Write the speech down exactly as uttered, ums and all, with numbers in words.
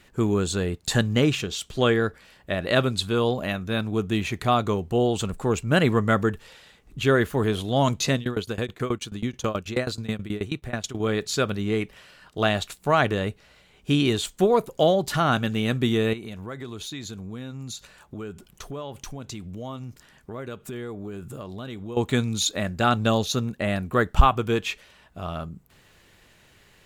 who was a tenacious player at Evansville and then with the Chicago Bulls. And, of course, many remembered Jerry for his long tenure as the head coach of the Utah Jazz in the N B A. He passed away at seventy-eight last Friday. He is fourth all-time in the N B A in regular season wins with twelve twenty-one, right up there with uh, Lenny Wilkens and Don Nelson and Greg Popovich. Um,